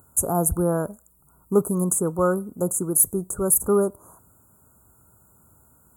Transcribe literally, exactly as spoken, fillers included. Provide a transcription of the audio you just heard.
as we're looking into your word, that you would speak to us through it.